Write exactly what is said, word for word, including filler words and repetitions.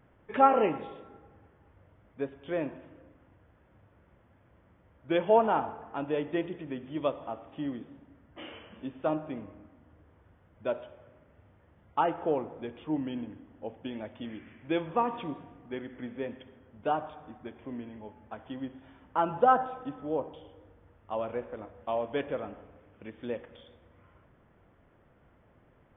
courage, the strength, the honor, and the identity they give us as Kiwis is something that I call the true meaning of being a Kiwi. The virtues they represent, that is the true meaning of a Kiwi. And that is what our, our veterans reflect.